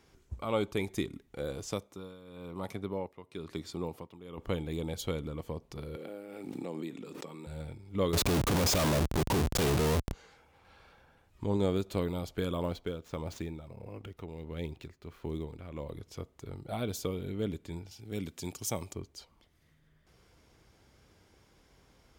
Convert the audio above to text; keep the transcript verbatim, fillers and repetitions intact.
han har ju tänkt till. Eh, så att eh, man kan inte bara plocka ut liksom någon för att de leder poängligan i S H L eller för att eh, någon vill, utan eh, laget ska komma samman på kort tid. Och många av uttagna spelarna har spelat tillsammans innan och det kommer att vara enkelt att få igång det här laget. Så att, eh, det ser väldigt, väldigt intressant ut.